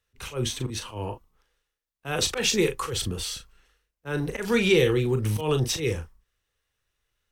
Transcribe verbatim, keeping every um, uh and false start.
close to his heart, uh, especially at Christmas. And every year he would volunteer.